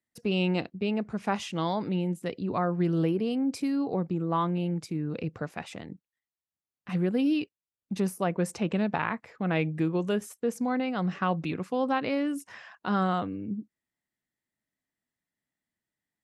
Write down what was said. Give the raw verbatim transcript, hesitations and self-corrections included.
being being a professional means that you are relating to or belonging to a profession. I really just like was taken aback when I Googled this this morning on how beautiful that is. Um,